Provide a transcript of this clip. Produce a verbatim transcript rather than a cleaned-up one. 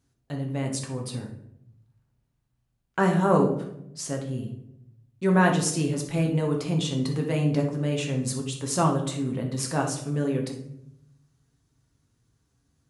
and advanced towards her. "I hope," said he, "your Majesty has paid no attention to the vain declamations which the solitude and disgust familiar to